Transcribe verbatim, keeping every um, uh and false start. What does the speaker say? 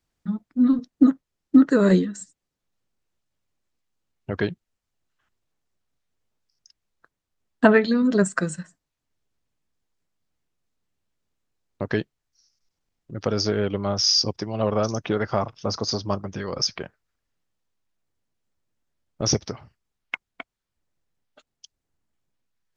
No, no, no, no te vayas. Ok. Arreglemos las cosas. Ok, me parece lo más óptimo, la verdad. No quiero dejar las cosas mal contigo, así que acepto.